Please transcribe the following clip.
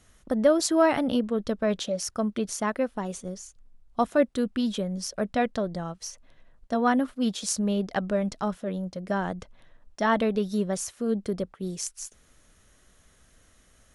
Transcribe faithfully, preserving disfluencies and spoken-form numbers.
But those who are unable to purchase complete sacrifices offer two pigeons or turtle doves, the one of which is made a burnt offering to God, the other they give as food to the priests.